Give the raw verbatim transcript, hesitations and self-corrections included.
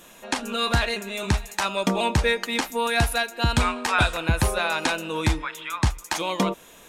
Nobody knew me. I'm a bomb baby for your sakama. I'm gonna say I know you. Don't run.